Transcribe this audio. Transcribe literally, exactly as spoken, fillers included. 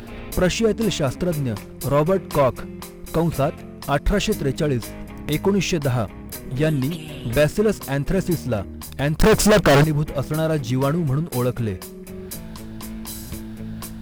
प्रशियातील शास्त्रज्ञ Robert Koch कंसात अठराशे त्रेचाळीस एकोणीसशे दहा यांनी बॅसिलस अँथ्रॅसिसला अँथ्रॅक्सला कारणीभूत असणारा जीवाणू म्हणून ओळखले.